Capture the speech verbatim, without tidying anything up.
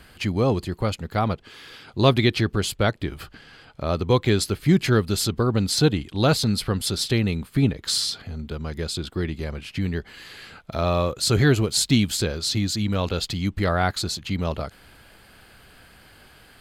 You will with your question or comment. Love to get your perspective. Uh, the book is The Future of the Suburban City, Lessons from Sustaining Phoenix. And uh, my guest is Grady Gamage, Junior Uh, so here's what Steve says. He's emailed us to U P R access at gmail dot com.